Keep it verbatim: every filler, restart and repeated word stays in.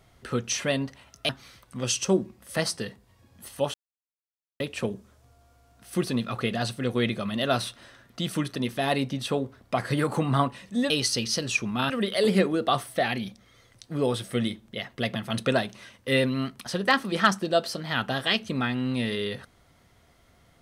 på trend er vores to faste forsvar, to fuldstændig, okay, der er selvfølgelig Rüdiger, men ellers, de er fuldstændig færdige, de to, Bakayoko, Mount, A C, selv Sumar, så er alle herude bare færdige. Udover selvfølgelig, ja, Blackman, for han spiller ikke. Øhm, så det er derfor, vi har stillet op sådan her. Der er rigtig mange øh,